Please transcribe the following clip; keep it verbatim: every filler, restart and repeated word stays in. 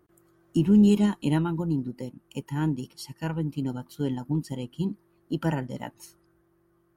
Iruñera eramango ninduten, eta handik sakarbentino batzuen laguntzarekin, iparralderantz.